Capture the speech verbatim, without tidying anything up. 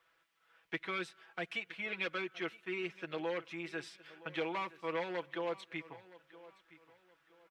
Because I keep hearing about your faith in the Lord Jesus and your love for all of God's people.